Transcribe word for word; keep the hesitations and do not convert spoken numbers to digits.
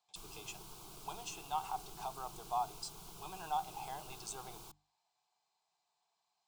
justification. Women should not have to cover up their bodies. Women are not inherently deserving of